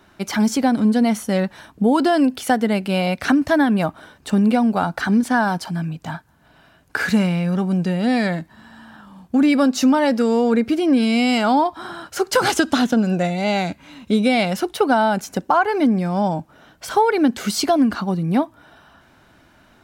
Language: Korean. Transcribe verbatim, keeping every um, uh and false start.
장시간 운전했을 모든 기사들에게 감탄하며 존경과 감사 전합니다. 그래, 여러분들. 우리 이번 주말에도 우리 피디님, 어? 속초 가셨다 하셨는데, 이게 속초가 진짜 빠르면요, 서울이면 두 시간은 가거든요?